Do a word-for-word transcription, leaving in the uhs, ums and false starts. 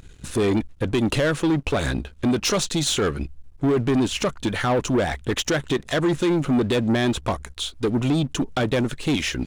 thing had been carefully planned, and the trusty servant, who had been instructed how to act, extracted everything from the dead man's pockets that would lead to identification